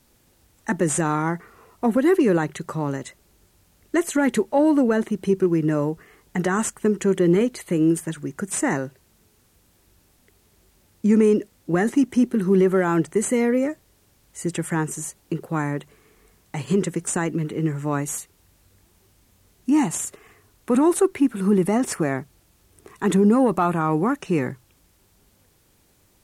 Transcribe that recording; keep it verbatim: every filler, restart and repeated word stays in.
a bazaar, or whatever you like to call it. Let's write to all the wealthy people we know and ask them to donate things that we could sell." "You mean wealthy people who live around this area?" Sister Frances inquired, a hint of excitement in her voice. "Yes, but also people who live elsewhere and who know about our work here."